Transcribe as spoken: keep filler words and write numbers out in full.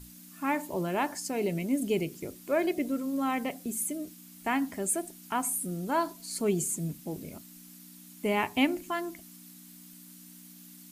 harf olarak söylemeniz gerekiyor. Böyle bir durumlarda isimden kasıt aslında soy isim oluyor. Der Empfang